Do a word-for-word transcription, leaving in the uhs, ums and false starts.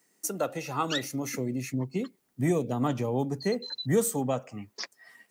سم دا پیش همه شما شاهدی شما که بیا دما جواب بده بیا صحبت کنیم